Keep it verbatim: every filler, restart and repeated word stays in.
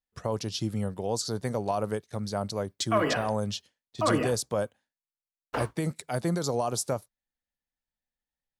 approach achieving your goals? Because I think a lot of it comes down to like two week oh, yeah. challenge to oh, do yeah. this. But I think I think there's a lot of stuff